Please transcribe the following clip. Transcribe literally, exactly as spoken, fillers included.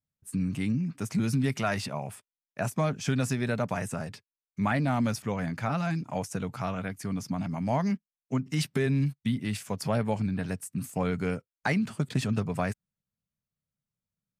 ging, das lösen wir gleich auf. Erstmal schön, dass ihr wieder dabei seid. Mein Name ist Florian Karlein aus der Lokalredaktion des Mannheimer Morgen und ich bin, wie ich vor zwei Wochen in der letzten Folge eindrücklich unter Beweis